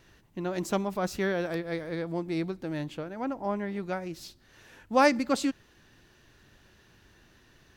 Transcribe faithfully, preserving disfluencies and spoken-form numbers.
You know, and some of us here, I, I, I won't be able to mention. I want to honor you guys. Why? Because you